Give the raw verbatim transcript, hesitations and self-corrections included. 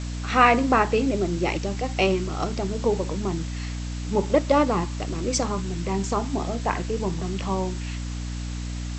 hai đến ba tiếng để mình dạy cho các em ở trong cái khu vực của mình. Mục đích đó là bạn biết sao không, mình đang sống ở tại cái vùng nông thôn,